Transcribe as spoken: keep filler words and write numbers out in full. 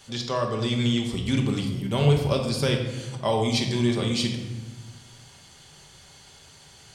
Just start believing in you for you to believe in you. Don't wait for others to say, oh, you should do this or you should.